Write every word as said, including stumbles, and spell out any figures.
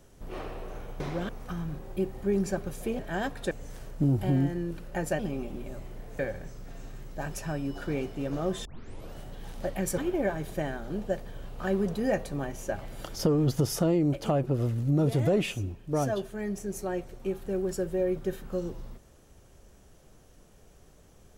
Um, it brings up a fear actor, mm-hmm. and as I'm in you, that's how you create the emotion. But as a writer, I found that I would do that to myself. So it was the same type of motivation, yes. Right? So, for instance, like if there was a very difficult